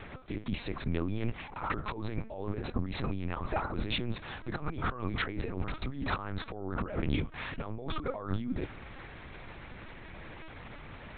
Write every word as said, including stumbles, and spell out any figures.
fifty-six million dollars. After closing all of its recently announced acquisitions, the company currently trades at over three times forward revenue. Now, most would argue that